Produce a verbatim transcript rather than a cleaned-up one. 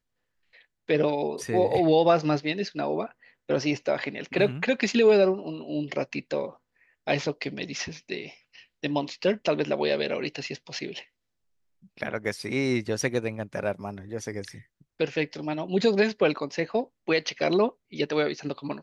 pero, o, Sí. o ovas más bien, es una ova, pero sí estaba genial. Creo, Ujú. creo que sí le voy a dar un, un- un ratito a eso que me dices de, de Monster, tal vez la voy a ver ahorita si es posible. Claro que sí, yo sé que te encantará, hermano, yo sé que sí. Perfecto, hermano. Muchas gracias por el consejo, voy a checarlo y ya te voy avisando cómo